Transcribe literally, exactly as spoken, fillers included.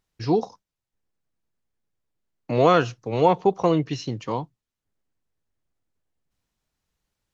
jour, moi, je- pour moi, faut prendre une piscine, tu vois.